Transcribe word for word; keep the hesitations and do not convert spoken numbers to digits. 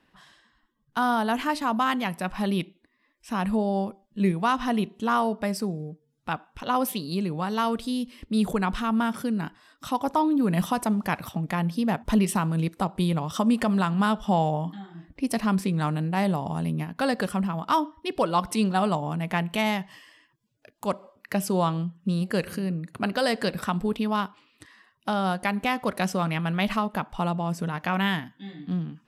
เอ่อแล้วถ้าชาวบ้านอยากจะผลิตสาโทหรือว่าผลิตเหล้าไปสู่แบบเหล้าสีหรือว่าเหล้าที่มีคุณภาพมากขึ้นน่ะเขาก็ต้องอยู่ในข้อจำกัดของการที่แบบผลิต สามหมื่น ลิตรต่อปีหรอเขามีกำลังมากพอที่จะทำสิ่งเหล่านั้นได้หรออะไรเงี้ยก็เลยเกิดคำถามว่าเอ้านี่ปลดล็อกจริงแล้วหรอในการแก้กฎกระทรวงนี้เกิดขึ้นมันก็เลยเกิดคำพูดที่ว่าเอ่อการแก้กฎกระทรวงเนี้ยมันไม่เท่ากับพรบสุราก้าวหน้าอืม